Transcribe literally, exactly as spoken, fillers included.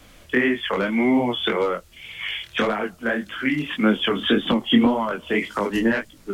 sur l'amour, sur, sur l'altruisme, sur ce sentiment assez extraordinaire qui peut